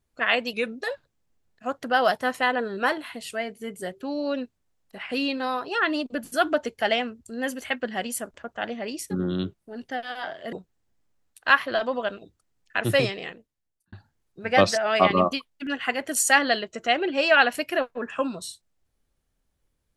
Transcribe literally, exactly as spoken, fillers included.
عادي جدا. تحط بقى وقتها فعلا الملح، شوية زيت زيتون، طحينة، يعني بتظبط الكلام. الناس بتحب الهريسة بتحط عليه هريسة. مم. وانت احلى بابا غنوج حرفيا يعني. بجد بس اه يعني على دي من الحاجات السهلة اللي بتتعمل هي، وعلى فكرة والحمص.